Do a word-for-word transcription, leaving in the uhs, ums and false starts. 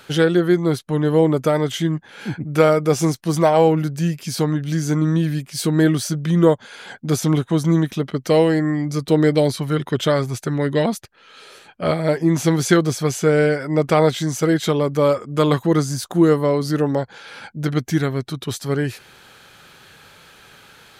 želje vedno izpolnjeval na ta način, da, da sem spoznaval ljudi, ki so mi bili zanimivi, ki so imeli vsebino, da sem lahko z njimi klepetal in zato mi je danes v veliko čast, da ste moj gost. Uh, in sem vesel, da sva se na ta način srečala, da, da lahko raziskujeva oziroma debatirava tudi o stvarih.